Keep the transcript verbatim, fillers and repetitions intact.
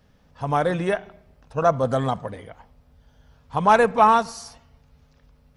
हमारे लिए थोड़ा बदलना पड़ेगा। हमारे पास